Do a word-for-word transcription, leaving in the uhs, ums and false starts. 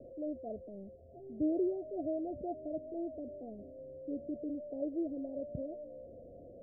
नहीं पड़ता, दूरियों से होने से फर्क नहीं पड़ता, क्योंकि तुम कल भी हमारे थे